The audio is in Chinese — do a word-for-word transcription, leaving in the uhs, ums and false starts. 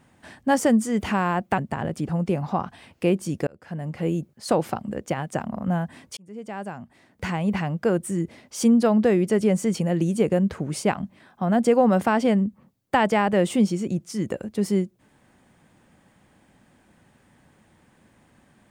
那甚至他打打了几通电话给几个可能可以受访的家长哦，那请这些家长谈一谈各自心中对于这件事情的理解跟图像。好，那结果我们发现大家的讯息是一致的，就是